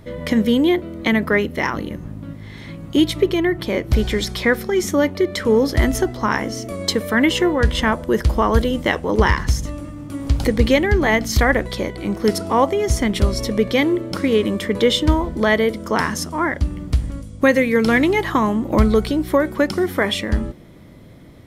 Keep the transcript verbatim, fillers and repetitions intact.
convenient, and a great value. Each beginner kit features carefully selected tools and supplies to furnish your workshop with quality that will last. The beginner-led startup kit includes all the essentials to begin creating traditional leaded glass art. Whether you're learning at home or looking for a quick refresher,